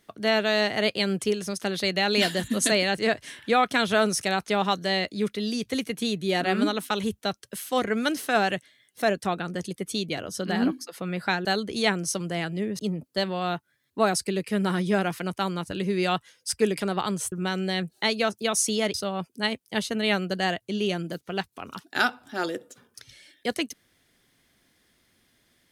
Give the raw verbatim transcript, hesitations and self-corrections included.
Där är det en till som ställer sig i det ledet och säger att jag, jag kanske önskar att jag hade gjort det lite lite tidigare mm. men i alla fall hittat formen för företagandet lite tidigare och så där mm. också för mig själv igen som det är nu. Inte vad, vad jag skulle kunna göra för något annat eller hur jag skulle kunna vara anställd. Men eh, jag, jag ser så, nej, jag känner igen det där leendet på läpparna. Ja, härligt. Jag tänkte